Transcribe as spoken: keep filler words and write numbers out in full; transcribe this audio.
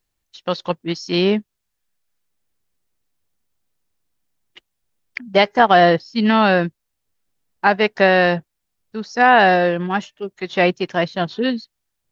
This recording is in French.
Je pense qu'on peut essayer. D'accord. Euh, sinon, euh, avec euh, tout ça, euh, moi, je trouve que tu as été très chanceuse